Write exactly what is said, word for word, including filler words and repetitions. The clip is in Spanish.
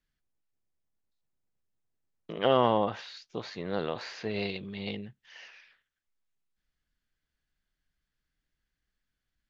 No, esto sí no lo sé, men.